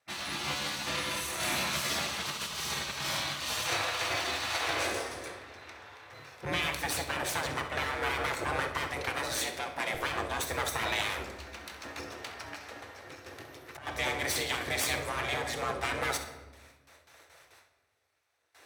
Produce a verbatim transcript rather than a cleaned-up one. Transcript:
Merda, se παρουσιάζει τα πλέον με ένα χρώματα την κατάσταση του περιβάλλοντος στην Αυστραλία. Ότι έγκριση για χρήση εμβολίου της Μοντάνας